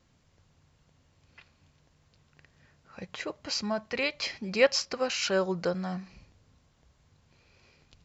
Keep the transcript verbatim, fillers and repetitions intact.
хочу посмотреть детство шелдона